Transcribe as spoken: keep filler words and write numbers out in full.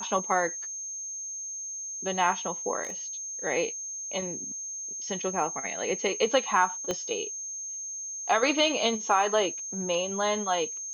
national park, the national forest, right? In Central California. Like it's a, it's like half the state. Everything inside like mainland, like